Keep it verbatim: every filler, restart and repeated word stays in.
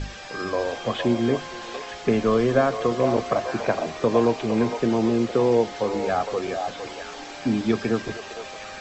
lo posible, pero era todo lo practicable, todo lo que en este momento podía, podía hacer. Y yo creo que